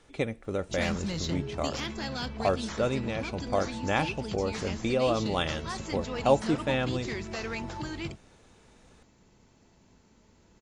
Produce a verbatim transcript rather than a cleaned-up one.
Connect with our families to recharge. Our stunning national parks, national forests, and B L M lands support healthy families.